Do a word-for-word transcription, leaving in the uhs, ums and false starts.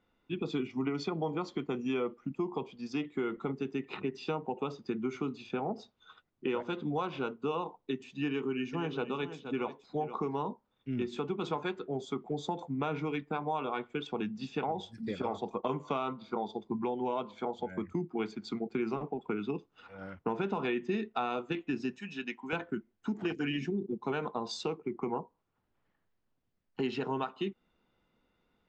Oui, parce que je voulais aussi rebondir sur ce que tu as dit euh, plus tôt quand tu disais que comme tu étais chrétien, pour toi, c'était deux choses différentes. Et en Ouais. fait, moi, j'adore étudier les religions et j'adore étudier leurs points communs. Hmm. Et surtout parce qu'en fait, on se concentre majoritairement à l'heure actuelle sur les différences, Différents. différences entre hommes-femmes, différences entre blancs-noirs, différences entre Ouais. tout, pour essayer de se monter les uns contre les autres. Ouais. Mais en fait, en réalité, avec les études, j'ai découvert que toutes les religions ont quand même un socle commun. Et j'ai remarqué